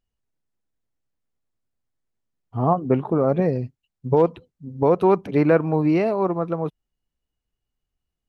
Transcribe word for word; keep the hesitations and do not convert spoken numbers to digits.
हाँ बिल्कुल, अरे बहुत बहुत वो थ्रिलर मूवी है, और मतलब